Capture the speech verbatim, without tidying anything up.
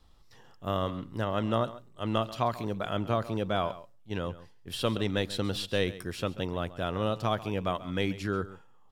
Um, now, I'm not, I'm not talking about, I'm talking about, you know, if somebody makes a mistake or something like that. I'm not talking about major